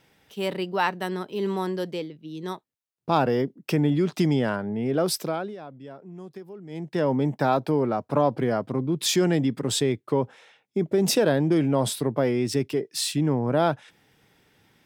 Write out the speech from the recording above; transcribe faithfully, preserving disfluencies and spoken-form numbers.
che riguardano il mondo del vino. Pare che negli ultimi anni l'Australia abbia notevolmente aumentato la propria produzione di prosecco, impensierendo il nostro paese che sinora